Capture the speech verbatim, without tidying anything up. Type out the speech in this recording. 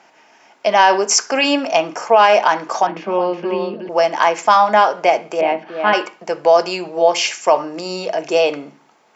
And I would scream and cry uncontrollably when I found out that they had hid the body wash from me again.